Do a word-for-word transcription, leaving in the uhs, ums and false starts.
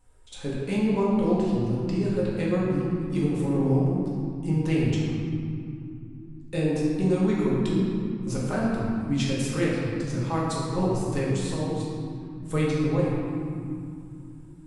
Had anyone told him that Tia had ever been, even for a moment, in danger? And in a week or two, the phantom which had threatened the hearts of both their souls faded away.